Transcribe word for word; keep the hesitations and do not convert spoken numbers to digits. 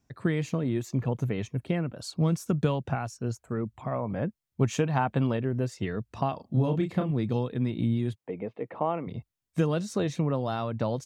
recreational use and cultivation of cannabis. Once the bill passes through Parliament, which should happen later this year, pot will become legal in the E U's biggest economy. The legislation would allow adults